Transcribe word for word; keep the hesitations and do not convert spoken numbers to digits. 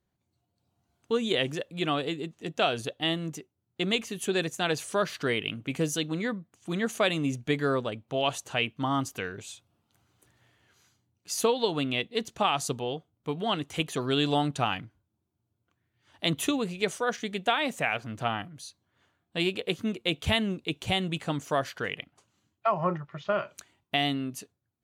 Well, yeah, exa- you know, it, it, it does. And it makes it so that it's not as frustrating because like when you're when you're fighting these bigger like boss type monsters, soloing it, it's possible, but one, it takes a really long time. And two, it could get frustrating. You could die a thousand times. Like it, it can, it can, it can become frustrating. Oh, one hundred percent. And